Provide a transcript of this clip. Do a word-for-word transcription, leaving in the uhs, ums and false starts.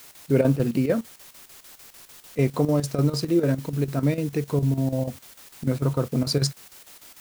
durante el día, eh, como estas no se liberan completamente, como nuestro cuerpo no se